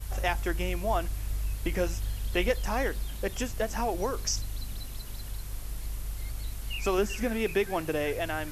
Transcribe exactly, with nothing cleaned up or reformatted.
after game one because they get tired. It just that's how it works. So this is going to be a big one today, and I'm